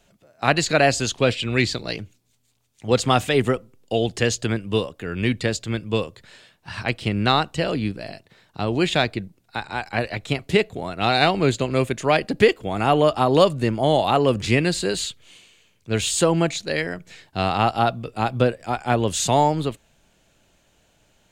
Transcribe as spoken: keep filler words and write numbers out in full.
I just got asked this question recently. What's my favorite Old Testament book or New Testament book? I cannot tell you that. I wish I could. I, I, I can't pick one. I almost don't know if it's right to pick one. I love I love them all. I love Genesis. There's so much there. Uh, I, I, I but I, I love Psalms of.